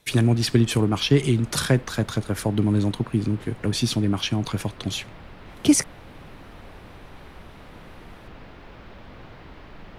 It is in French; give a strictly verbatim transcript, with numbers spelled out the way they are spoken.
finalement disponibles sur le marché et une très très très très forte demande des entreprises. Donc là aussi, ce sont des marchés en très forte tension. Qu'est-ce